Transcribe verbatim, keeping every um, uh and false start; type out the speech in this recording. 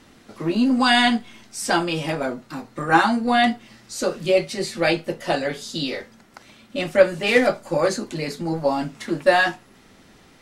a green one, some may have a, a brown one, so you just write the color here. And from there, of course, let's move on to the